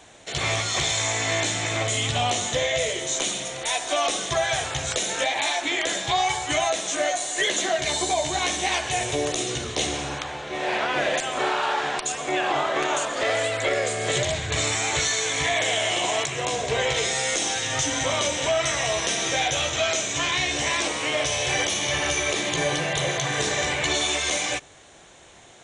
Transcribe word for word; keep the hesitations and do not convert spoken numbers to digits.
We amazed at the friends you have here on your trip. Your turn now, come on, ride, Captain.